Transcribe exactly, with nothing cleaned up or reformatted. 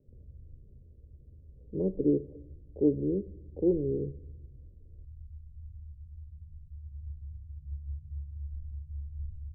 Смотреть Куми Куми.